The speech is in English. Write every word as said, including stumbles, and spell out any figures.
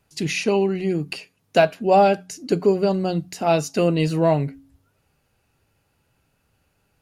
to show Luke that what the government has done is wrong.